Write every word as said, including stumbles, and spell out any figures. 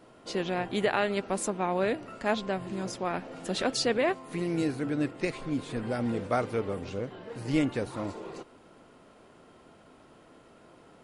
że idealnie pasowały. Każda wniosła coś od siebie. Film jest zrobiony technicznie dla mnie bardzo dobrze. Zdjęcia są